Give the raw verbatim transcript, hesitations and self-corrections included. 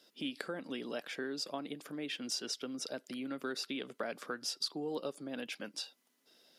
He currently lectures on information systems at the University of Bradford's School of Management.